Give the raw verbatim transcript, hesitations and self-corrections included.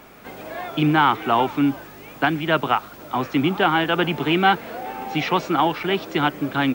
Ihm nachlaufen, dann wieder Bracht. Aus dem Hinterhalt aber die Bremer, sie schossen auch schlecht, sie hatten kein